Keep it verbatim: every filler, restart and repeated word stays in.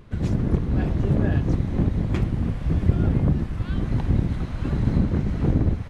Imagine that.